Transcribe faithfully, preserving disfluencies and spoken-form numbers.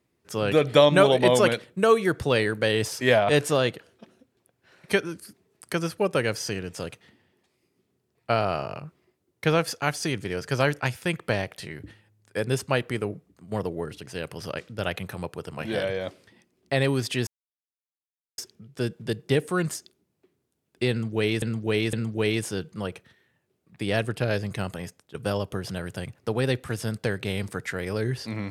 It's like the dumb no, little it's moment. It's like know your player base. Yeah. It's like because it's one thing I've seen. It's like uh because I've I've seen videos because I I think back to, and this might be the one of the worst examples I, that I can come up with in my yeah, head. Yeah, yeah. And it was just the the difference in ways in ways in ways that like the advertising companies, developers, and everything, the way they present their game for trailers. Mm-hmm.